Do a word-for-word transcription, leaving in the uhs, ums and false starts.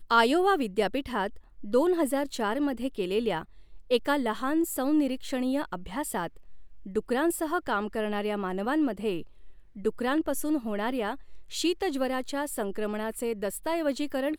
Iowa विद्यापीठात दोन हजार चार मध्ये केलेल्या एका लहान संनिरीक्षणीय अभ्यासात डुकरांसह काम करणाऱ्या मानवांमध्ये डुकरांपासून होणाऱ्या शीतज्वराच्या संक्रमणाचे दस्तऐवजीकरण